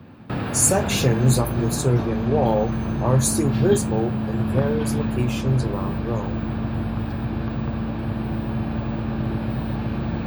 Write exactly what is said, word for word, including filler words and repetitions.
Sections of the Servian Wall are still visible in various locations around Rome.